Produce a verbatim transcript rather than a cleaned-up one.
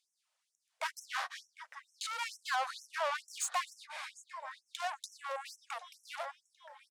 だから、嫌いな人をした人をしたら元気を見てみよう。